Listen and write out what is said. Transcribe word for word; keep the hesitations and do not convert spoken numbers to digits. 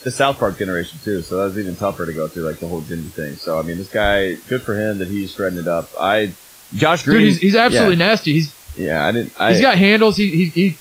the South Park generation too, so that was even tougher to go through, like the whole Gingy thing. So I mean, this guy, good for him that he's shredding it up. I, Josh Green, dude, he's, he's absolutely yeah. nasty. He's yeah, I didn't. I, he's got handles. He he he